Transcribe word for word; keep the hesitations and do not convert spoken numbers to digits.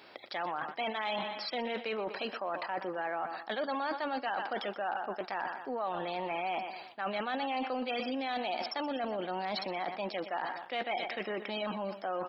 အကြောင်းပါပင်တိုင်းဆွေးနွေးပေးဖို့ဖိတ်ခေါ်ထားသူကတော့အလုပ်သမားသမဂ္ဂအဖွဲ့ချုပ်ကဥက္ကဋ္ဌဦးအောင်လင်းနဲ့နောက်မြန်မာနိုင်ငံကုန်သည်ကြီးများနဲ့စက်မှုလက်မှုလုပ်ငန်းရှင်များအသင်းချုပ်ကတွဲဘက်အထွေထွေတွင်မှုသုံး